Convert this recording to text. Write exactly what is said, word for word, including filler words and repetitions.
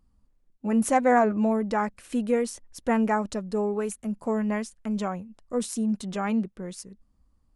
when several more dark figures sprang out of doorways and corners and joined, or seemed to join, the pursuit.